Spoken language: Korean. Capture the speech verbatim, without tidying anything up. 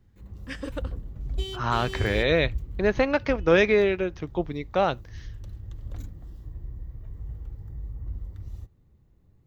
아, 그래. 근데 생각해, 너 얘기를 듣고 보니까